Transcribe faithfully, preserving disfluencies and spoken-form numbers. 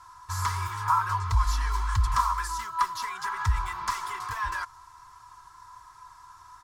I don't want you to promise you can change everything and make it better.